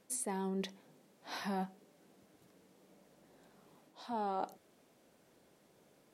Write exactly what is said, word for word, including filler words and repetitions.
sound h, h.